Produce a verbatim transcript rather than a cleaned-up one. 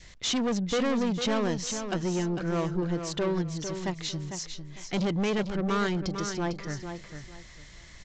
She was bitterly jealous of the young girl who had stolen his affections, and had made up her mind to dislike her.